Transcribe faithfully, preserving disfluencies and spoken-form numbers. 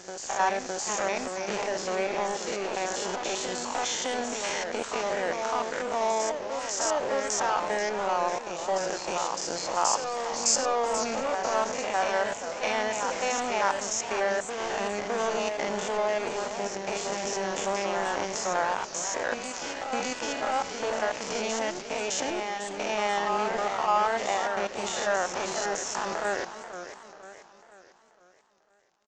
side of the strength because you're able to answer the patient's questions, you feel very comfortable, so it works out very well for the patients as well. So we work well together, and it's a family atmosphere, and we really enjoy working with the patients and joining them into our atmosphere. We do keep up with our continuing education, and we work hard at making sure our patients are heard.